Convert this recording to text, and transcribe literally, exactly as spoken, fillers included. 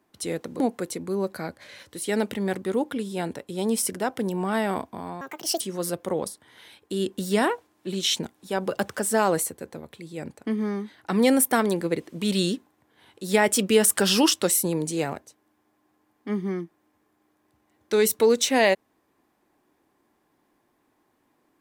это было, в опыте было как. То есть я, например, беру клиента, и я не всегда понимаю, как решить его запрос. И я лично, я бы отказалась от этого клиента. Угу. А мне наставник говорит, бери, я тебе скажу, что с ним делать. Угу. То есть получается,